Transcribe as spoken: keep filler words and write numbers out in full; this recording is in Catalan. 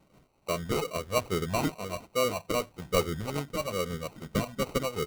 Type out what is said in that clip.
També es va fer mal a l'estat de la pràctica de música de la Universitat de Sabadell.